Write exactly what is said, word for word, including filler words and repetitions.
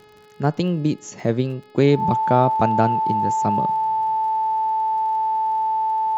nothing beats having Kueh Bakar Pandan in the summer